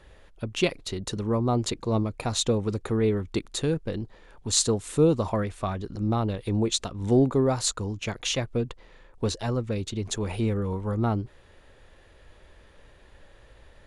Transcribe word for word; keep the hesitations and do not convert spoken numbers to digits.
objected to the romantic glamour cast over the career of Dick Turpin, was still further horrified at the manner in which that vulgar rascal, Jack Sheppard, was elevated into a hero of romance.